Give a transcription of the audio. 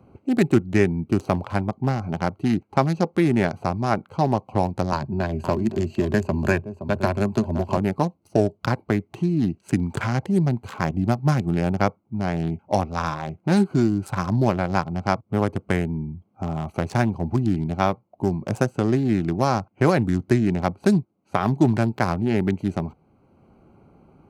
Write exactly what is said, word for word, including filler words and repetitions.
นี่เป็นจุดเด่นจุดสำคัญมากๆนะครับที่ทำให้ Shopee เนี่ยสามารถเข้ามาครองตลาดใน Southeast Asia ได้สำเร็จและการเริ่มต้นของพวกเขาเนี่ยก็โฟกัสไปที่สินค้าที่มันขายดีมากๆอยู่แล้วนะครับในออนไลน์นั่นก็คือสามหมวดหลักๆนะครับไม่ว่าจะเป็นแฟชั่นของผู้หญิงนะครับกลุ่ม accessory หรือว่า health and beauty นะครับซึ่งสามกลุ่มดังกล่าวนี่เองเป็นคีย์สำคัญ